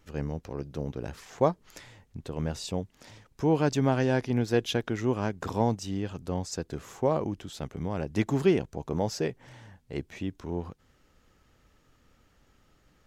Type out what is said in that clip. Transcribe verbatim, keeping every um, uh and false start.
vraiment pour le don de la foi. Nous te remercions pour Radio Maria qui nous aide chaque jour à grandir dans cette foi ou tout simplement à la découvrir pour commencer. Et puis pour